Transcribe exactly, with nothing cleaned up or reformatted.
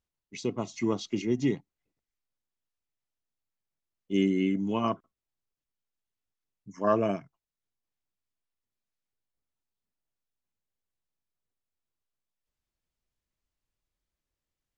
Je ne sais pas si tu vois ce que je vais dire. Et moi, voilà.